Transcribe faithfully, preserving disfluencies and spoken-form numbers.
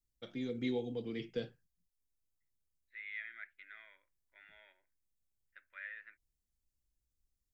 partido en vivo como turista. Sí, yo me imagino cómo se puede